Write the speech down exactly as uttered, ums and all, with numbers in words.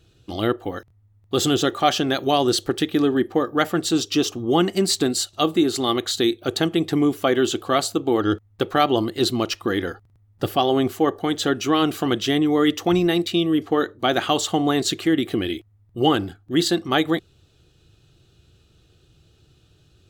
Airport. Listeners are cautioned that while this particular report references just one instance of the Islamic State attempting to move fighters across the border, the problem is much greater. The following four points are drawn from a January twenty nineteen report by the House Homeland Security Committee. one. Recent migrant